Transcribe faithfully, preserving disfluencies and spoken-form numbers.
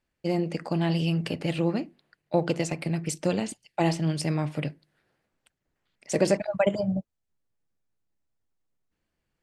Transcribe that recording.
accidente con alguien que te robe o que te saque una pistola si te paras en un semáforo. Esa cosa que me parece